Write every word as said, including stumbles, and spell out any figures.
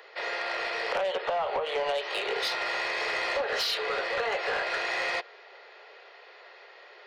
Right about where your Nike is. What's your backup?